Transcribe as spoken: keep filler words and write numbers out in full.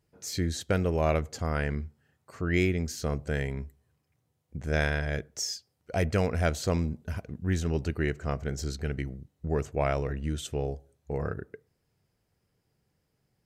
to spend a lot of time creating something that I don't have some reasonable degree of confidence is going to be worthwhile or useful or